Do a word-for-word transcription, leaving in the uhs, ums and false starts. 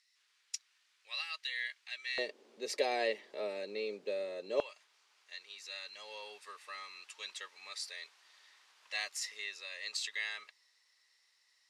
while out there, I met this guy uh, named uh, Noah, and he's uh, Noah over from Twin Turbo Mustang. That's his uh, Instagram.